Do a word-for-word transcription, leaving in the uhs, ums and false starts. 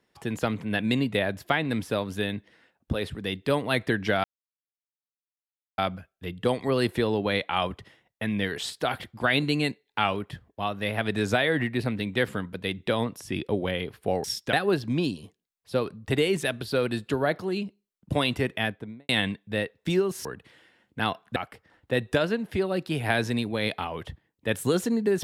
often something that many dads find themselves in, a place where they don't like their job, they don't really feel a way out, and they're stuck grinding it out while they have a desire to do something different, but they don't see a way forward. That was me. So today's episode is directly pointed at the man that feels forward. Now, that doesn't feel like he has any way out, that's listening to this